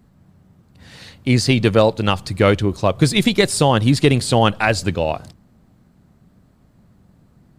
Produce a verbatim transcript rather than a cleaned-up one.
Is he developed enough to go to a club? Because if he gets signed, he's getting signed as the guy.